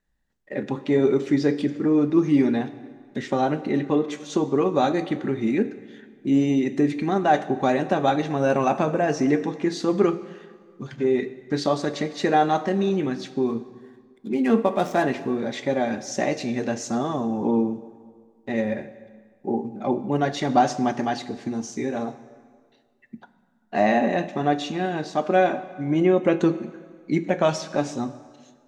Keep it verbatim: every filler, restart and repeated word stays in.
É porque eu, eu fiz aqui pro do Rio, né? Eles falaram que ele falou que tipo, sobrou vaga aqui pro Rio e teve que mandar, tipo, quarenta vagas mandaram lá pra Brasília porque sobrou. Porque o pessoal só tinha que tirar a nota mínima, tipo, mínimo pra passar, né? Tipo, acho que era sete em redação ou, ou alguma notinha básica em matemática financeira lá. É, é, tipo, uma notinha só pra mínima pra tu ir pra classificação.